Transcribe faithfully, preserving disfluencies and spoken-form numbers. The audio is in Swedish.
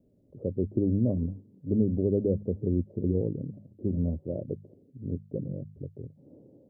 till exempel kronan. De är båda döpta efter Riksregalien. Kronans värdet, nyckeln och äpplet.